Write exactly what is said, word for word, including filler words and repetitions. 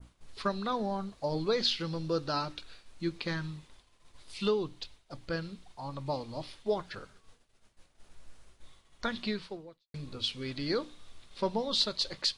From now on, always remember that you can float a pen on a bowl of water. Thank you for watching this video. For more such experiments,